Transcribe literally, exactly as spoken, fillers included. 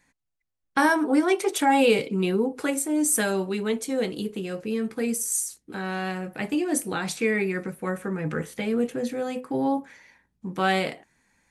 Um, we like to try new places. So we went to an Ethiopian place, uh, I think it was last year or year before for my birthday, which was really cool. But